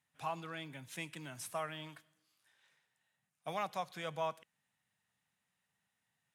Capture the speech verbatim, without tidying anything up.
pondering and thinking and studying, I want to talk to you about